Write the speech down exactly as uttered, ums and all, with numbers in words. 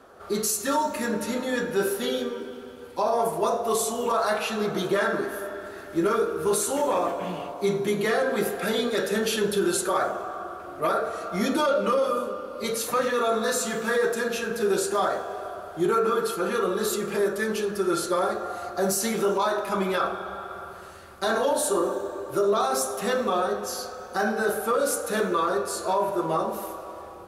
It still continued the theme of what the surah actually began with. You know, the surah, it began with paying attention to the sky, right? You don't know it's Fajr unless you pay attention to the sky. You don't know it's Fajr unless you pay attention to the sky and see the light coming out. And also, the last ten nights and the first ten nights of the month,